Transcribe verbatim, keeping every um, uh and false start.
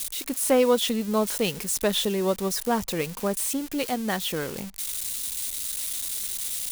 She could say what she did not think, especially what was flattering, quite simply and naturally.